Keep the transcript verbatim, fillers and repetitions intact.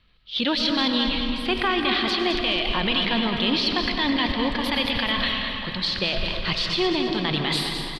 広島に世界で初めてアメリカの原子爆弾が投下されてから今年ではちじゅうねんとなります。